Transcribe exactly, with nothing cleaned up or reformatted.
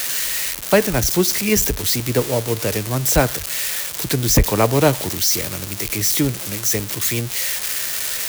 Biden a spus că este posibilă o abordare nuanțată, putându-se colabora cu Rusia în anumite chestiuni, un exemplu fiind